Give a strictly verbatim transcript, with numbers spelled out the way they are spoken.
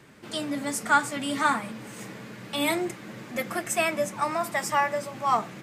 in the viscosity high, and the quicksand is almost as hard as a wall.